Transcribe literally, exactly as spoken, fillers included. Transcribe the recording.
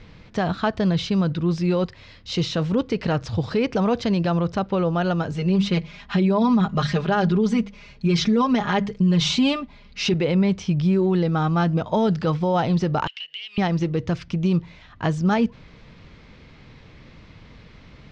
אחת הנשים הדרוזיות ששברו תקרת זכוכית, למרות שאני גם רוצה פה לומר למאזינים שהיום בחברה הדרוזית יש לא מעט נשים שבאמת הגיעו למעמד מאוד גבוה, אם זה באקדמיה, אם זה בתפקידים. אז מה